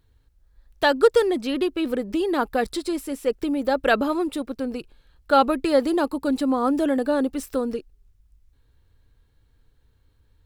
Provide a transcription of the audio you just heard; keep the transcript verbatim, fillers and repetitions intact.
తగ్గుతున్న జిడిపి వృద్ధి నా ఖర్చు చేసే శక్తి మీద ప్రభావం చూపుతుంది, కాబట్టి అది నాకు కొంచెం ఆందోళనగా అనిపిస్తోంది.